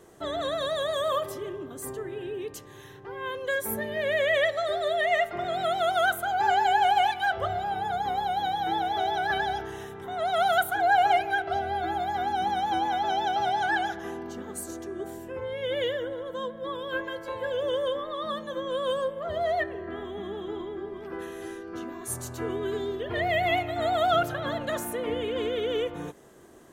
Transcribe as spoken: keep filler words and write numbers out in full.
Out in the street and see life passing by, passing by, just to feel the warm dew on the window, just to lean out and see.